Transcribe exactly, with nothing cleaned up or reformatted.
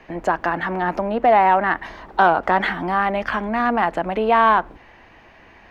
จากการทำงานตรงนี้ไปแล้วน่ะเอ่อการหางานในครั้งหน้ามันอาจจะไม่ได้ยาก